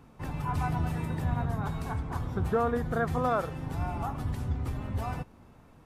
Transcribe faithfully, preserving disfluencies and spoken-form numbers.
Apa namanya itu? Sejoli Traveler.